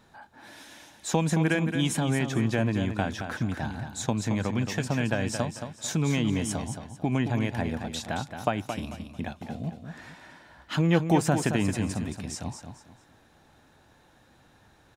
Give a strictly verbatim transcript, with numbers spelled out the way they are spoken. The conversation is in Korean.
수험생들은 이 사회에 존재하는 이유가 아주 큽니다. 수험생 여러분 최선을 다해서 수능에 임해서 꿈을 향해 달려갑시다. 파이팅이라고 학력고사 세대 인생 선배께서